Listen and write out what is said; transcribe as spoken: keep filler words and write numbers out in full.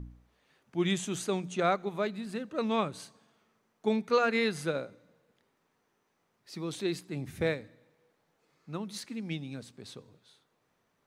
Por isso, São Tiago vai dizer para nós, com clareza, se vocês têm fé, não discriminem as pessoas.